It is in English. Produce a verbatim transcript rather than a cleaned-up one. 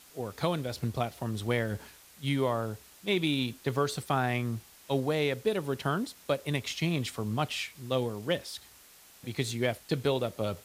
or co-investment platforms where you are maybe diversifying away a bit of returns, but in exchange for much lower risk, because you have to build up a